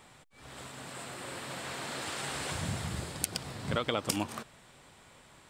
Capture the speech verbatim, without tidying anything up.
Creo que la tomó.